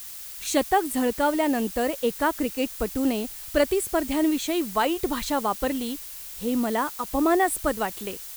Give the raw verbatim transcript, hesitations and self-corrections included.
शतक झळकावल्यानंतर एका क्रिकेटपटूने प्रतिस्पर्ध्यांविषयी वाईट भाषा वापरली हे मला अपमानास्पद वाटले.